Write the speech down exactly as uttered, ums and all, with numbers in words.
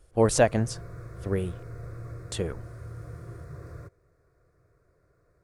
Four seconds. Three, two.